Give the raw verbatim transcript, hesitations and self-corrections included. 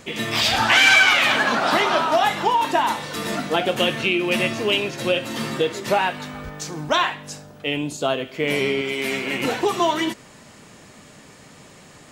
Bring the bright water! Like a budgie with its wings clipped that's trapped, trapped inside a cage. Put more in.